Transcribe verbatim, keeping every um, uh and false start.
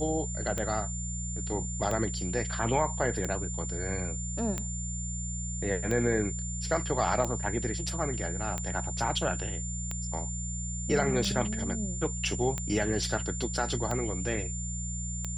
그러니까 내가 또 말하면 긴데 간호학과에서 일하고 있거든. 응. 얘네는 시간표가 알아서 자기들이 신청하는 게 아니라 내가 다 짜줘야 돼. 그래서 일 학년 시간표 하면 음. 뚝 주고 이 학년 시간표 뚝 짜주고 하는 건데